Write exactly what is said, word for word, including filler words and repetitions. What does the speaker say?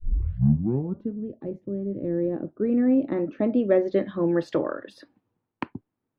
relatively isolated area of greenery and trendy resident home restorers.